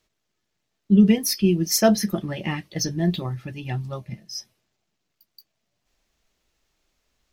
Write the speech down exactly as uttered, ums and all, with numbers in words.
Lubinski would subsequently act as a mentor for the young Lopez.